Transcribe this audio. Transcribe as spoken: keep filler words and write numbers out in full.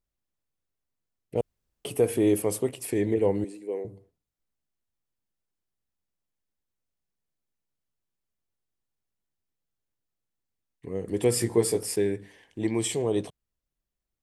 Qui t'a fait, enfin, c'est quoi qui te fait aimer leur musique vraiment? Ouais. Mais toi, c'est quoi ça? C'est l'émotion, elle est.